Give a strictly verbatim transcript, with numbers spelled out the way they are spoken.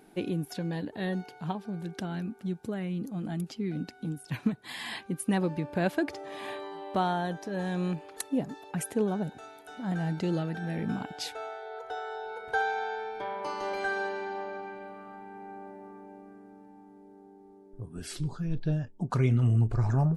the instrument, and half of the time you're playing on untuned instrument. It's never be perfect, but um, yeah, I still love it, and I do love it very much. Ви слухаєте україномовну програму